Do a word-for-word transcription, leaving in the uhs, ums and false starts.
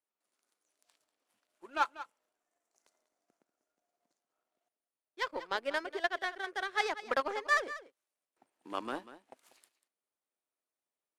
කුණා යකෝ මගේ නම කියලා කතා කරන් තරම් හයක් ඔබට කොහෙන්ද ආවේ මම